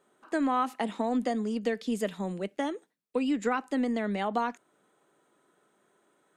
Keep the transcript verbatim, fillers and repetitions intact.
drop them off at home, then leave their keys at home with them, or you drop them in their mailbox